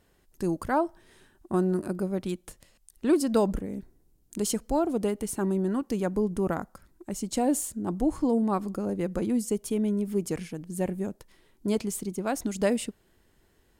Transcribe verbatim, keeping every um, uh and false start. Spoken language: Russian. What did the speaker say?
ты украл, он говорит: люди добрые, до сих пор вот до этой самой минуты я был дурак, а сейчас набухло ума в голове, боюсь, за темя не выдержит, взорвет. Нет ли среди вас нуждающих?